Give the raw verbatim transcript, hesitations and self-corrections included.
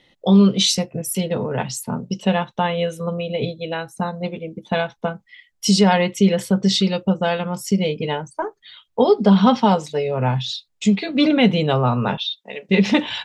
onun işletmesiyle uğraşsan, bir taraftan yazılımıyla ilgilensen, ne bileyim bir taraftan ticaretiyle, satışıyla, pazarlamasıyla ilgilensen o daha fazla yorar. Çünkü bilmediğin alanlar. Yani bir-